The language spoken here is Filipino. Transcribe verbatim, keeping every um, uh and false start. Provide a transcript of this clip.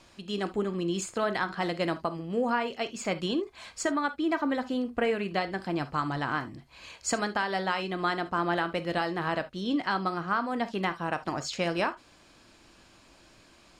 Binitin ng punong ministro na ang halaga ng pamumuhay ay isa din sa mga pinakamalaking prioridad ng kanyang pamahalaan. Samantala, layo naman ng pamahalaang federal na harapin ang mga hamon na kinakaharap ng Australia